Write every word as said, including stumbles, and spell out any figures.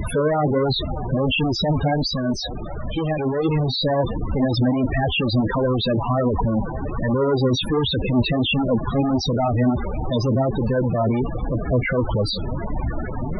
Farragos, mentioned sometime since, he had arrayed himself in as many patches and colors as Harlequin, and there was as fierce a contention of claimants about him as about the dead body of Patroclus.